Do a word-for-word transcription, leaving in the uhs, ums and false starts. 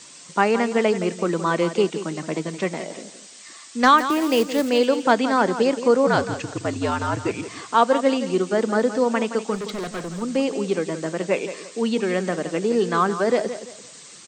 பயணங்களை மேற்கொள்ளுமாறு கேட்டுக் கொள்ளப்படுகின்றனர். நாட்டில் நேற்று மேலும் பதினாறு பேர் கொரோனா தொற்றுக்கு பலியானார்கள். அவர்களில் இருவர் மருத்துவமனைக்கு கொண்டு செல்லப்படும் முன்பே உயிரிழந்தவர்கள். உயிரிழந்தவர்களில் நால்வர்